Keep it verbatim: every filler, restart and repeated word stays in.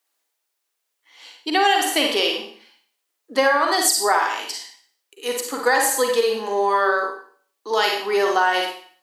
You know what I was thinking? They're on this ride. It's progressively getting more like real life